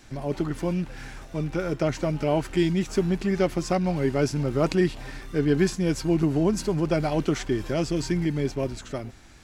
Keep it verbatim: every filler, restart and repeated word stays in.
Im Auto gefunden und äh, da stand drauf, geh nicht zur Mitgliederversammlung, ich weiß nicht mehr wörtlich, äh, wir wissen jetzt, wo du wohnst und wo dein Auto steht. Ja, so sinngemäß war das gestanden.